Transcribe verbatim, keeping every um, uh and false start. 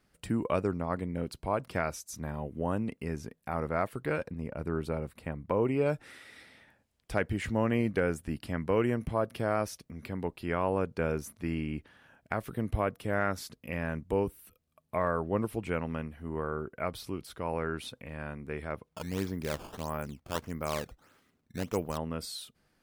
two other Noggin Notes podcasts now. One is out of Africa and the other is out of Cambodia. Tai Pishmoni does the Cambodian podcast and Kembo Kiala does the African podcast, and both are wonderful gentlemen who are absolute scholars, and they have amazing guests on talking about mental wellness,